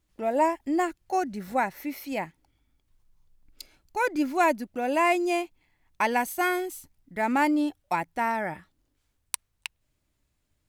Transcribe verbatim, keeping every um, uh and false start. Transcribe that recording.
kplɔla na Côte d'Ivoire fifia. Côte d'Ivoire dukplɔlae nye Alassane Dramane Ouattara.